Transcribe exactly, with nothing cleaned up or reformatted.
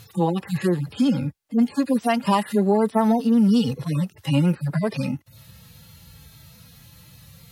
walk your routine, and two percent tax rewards on what you need, like paying for parking.